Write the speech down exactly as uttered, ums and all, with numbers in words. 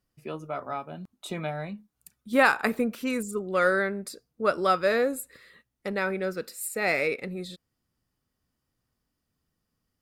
feels about Robin to Mary. Yeah, I think he's learned what love is, and now he knows what to say, and he's just